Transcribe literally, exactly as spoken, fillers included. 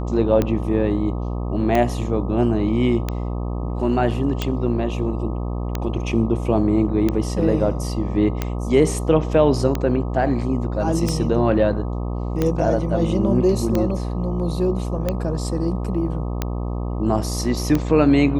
legal de ver aí o Messi jogando aí. Quando imagina o time do Messi jogando contra, contra o time do Flamengo aí, vai ser é. legal de se ver. E esse troféuzão também tá lindo, cara. Tá se você dá uma olhada. Verdade, cara, imagina tá um desse lá no, no Museu do Flamengo, cara, seria incrível. Nossa, se, se o Flamengo